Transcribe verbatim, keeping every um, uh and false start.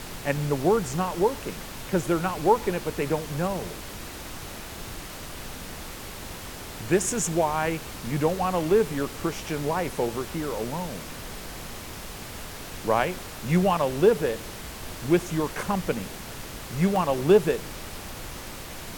And the word's not working because they're not working it, but they don't know. This is why you don't want to live your Christian life over here alone. Right? You want to live it with your company. You want to live it